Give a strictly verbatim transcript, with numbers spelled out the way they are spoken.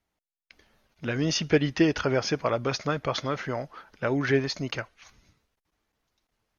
La municipalité est traversée par la Bosna et par son affluent, la Užesnica.